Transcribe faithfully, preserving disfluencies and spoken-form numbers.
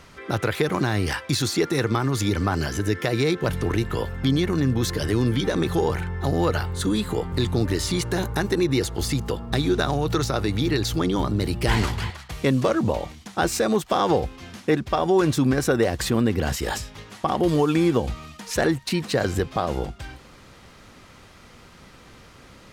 La trajeron a ella y sus siete hermanos y hermanas desde Cayey, Puerto Rico. Vinieron en busca de una vida mejor. Ahora, su hijo, el congresista Anthony D'Esposito, ayuda a otros a vivir el sueño americano. En Butterball, hacemos pavo. El pavo en su mesa de acción de gracias. Pavo molido. Salchichas de pavo.